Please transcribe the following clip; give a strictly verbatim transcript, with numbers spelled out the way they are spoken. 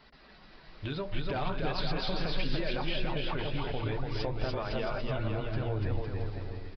Deux ans plus tard, l'association s'affiliait à l'Archiconfrérie romaine Santa Maria in Monterone.